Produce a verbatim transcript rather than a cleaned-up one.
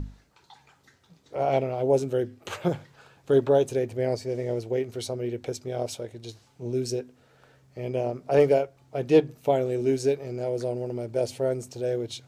I don't know. I wasn't very very bright today, to be honest with you. I think I was waiting for somebody to piss me off so I could just lose it. And um, I think that I did finally lose it, and that was on one of my best friends today, which